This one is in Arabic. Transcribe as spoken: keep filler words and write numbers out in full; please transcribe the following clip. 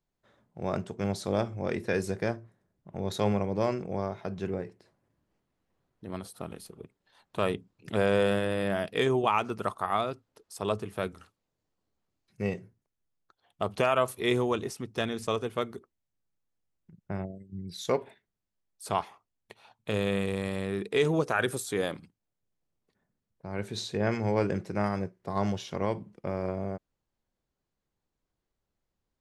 وأن تقيم الصلاة وإيتاء الزكاة وصوم رمضان وحج البيت. لمن استطاع إليه سبيلا. طيب، آه ايه هو عدد ركعات صلاة الفجر؟ اثنين. طب تعرف ايه هو الاسم التاني لصلاة الفجر؟ آه، الصبح. صح. آه ايه هو تعريف الصيام؟ تعريف الصيام هو الامتناع عن الطعام والشراب آه